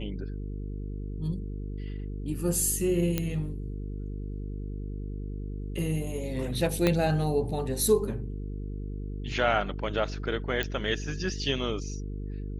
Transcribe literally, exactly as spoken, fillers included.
ainda. E você é, já foi lá no Pão de Açúcar? Já, no Pão de Açúcar eu conheço também esses destinos